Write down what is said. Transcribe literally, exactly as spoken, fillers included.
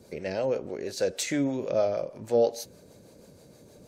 right now. It, it's a two uh, volts